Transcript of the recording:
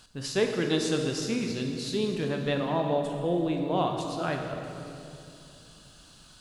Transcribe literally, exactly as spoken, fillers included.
The sacredness of the season seemed to have been almost wholly lost sight of.